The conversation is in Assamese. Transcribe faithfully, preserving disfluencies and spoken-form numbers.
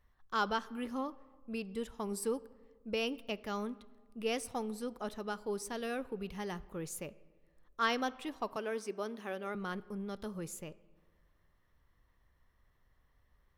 আৱাসগৃহ, বিদ্যুৎ সংযোগ, বেংক একাউণ্ট, গেছ সংযোগ অথবা শৌচালয়ৰ সুবিধা লাভ কৰিছে। আই মাতৃসকলৰ জীৱন ধাৰণৰ মান উন্নত হৈছে।